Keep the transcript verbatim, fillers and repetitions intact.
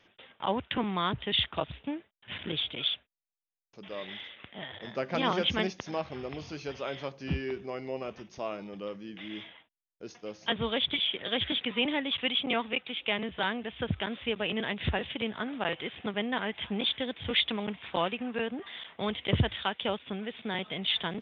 automatisch kostenpflichtig. Verdammt. Und da kann ja, ich jetzt ich mein, nichts machen, da muss ich jetzt einfach die neun Monate zahlen, oder wie, wie ist das? Also richtig, richtig gesehen, Herr Lich, würde ich Ihnen ja auch wirklich gerne sagen, dass das Ganze hier bei Ihnen ein Fall für den Anwalt ist, nur wenn da halt nicht Ihre Zustimmungen vorliegen würden und der Vertrag ja aus Unwissenheit entstanden